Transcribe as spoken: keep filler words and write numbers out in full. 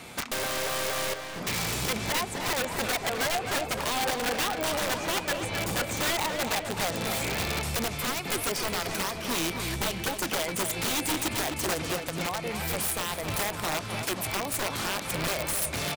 The best place to get a real taste of Ireland without leaving the properties is here at the Gettigans. In a prime position on Cork Quay, the Gettigans is easy to get to, and with the modern facade and decor, it's also hard to miss.